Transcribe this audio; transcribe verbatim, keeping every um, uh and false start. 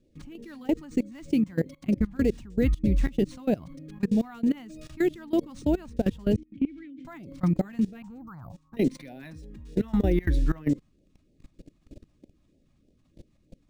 Take your lifeless existing dirt and convert it to rich, nutritious soil. With more on this, here's your local soil specialist, Gabriel Frank from Gardens by Gabriel. Thanks, guys. In all my years of growing